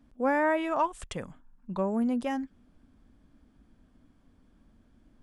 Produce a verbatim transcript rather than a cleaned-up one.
Where are you off to? Going again?